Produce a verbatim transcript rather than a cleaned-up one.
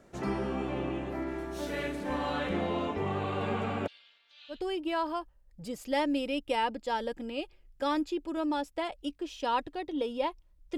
वक्त होई गेआ हा जिसलै मेरे कैब चालक ने कांचीपुरम आस्तै इक शार्टकट लेइयै